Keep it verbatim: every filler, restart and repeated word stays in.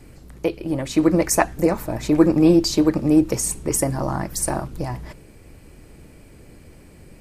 it, you know, she wouldn't accept the offer. She wouldn't need, she wouldn't need this, this in her life. So, yeah.